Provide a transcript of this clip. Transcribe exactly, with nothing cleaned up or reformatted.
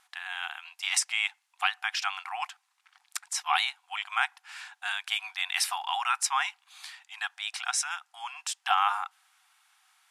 der, die S G Waldberg Stangenroth zwei, wohlgemerkt, äh, gegen den S V Aura zwei in der B-Klasse, und da